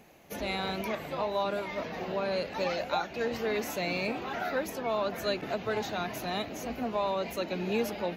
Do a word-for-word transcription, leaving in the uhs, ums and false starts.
Understand a lot of what the actors are saying. First of all, it's like a British accent. Second of all, it's like a musical